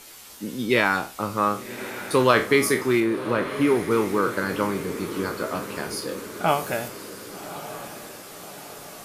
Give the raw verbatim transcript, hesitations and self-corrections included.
Y yeah, uh-huh. So, like, basically, like, Peel will work, and I don't even think you have to upcast it. Oh, okay.